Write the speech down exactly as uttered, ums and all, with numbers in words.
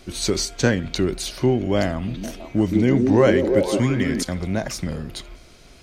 It's sustained to its full length, with no break between it and the next note.